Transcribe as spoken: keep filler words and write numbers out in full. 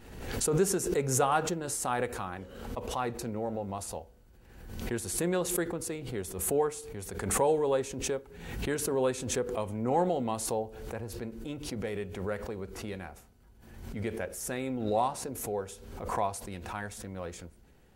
So this is exogenous cytokine applied to normal muscle. Here's the stimulus frequency, here's the force, here's the control relationship, here's the relationship of normal muscle that has been incubated directly with T N F. You get that same loss in force across the entire stimulation